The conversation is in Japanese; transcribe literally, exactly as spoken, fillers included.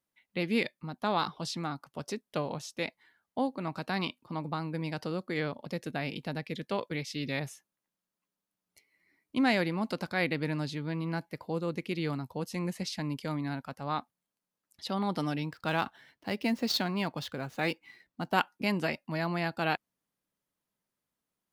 レビューまたは星マークポチッと押して多くの方にこの番組が届くようお手伝いいただけると嬉しいです。今よりもっと高いレベルの自分になって行動できるようなコーチングセッションに興味のある方はショーノートのリンクから体験セッションにお越しください。また現在もやもやから